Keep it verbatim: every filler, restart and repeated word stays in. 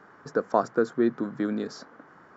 is the fastest way to Vilnius?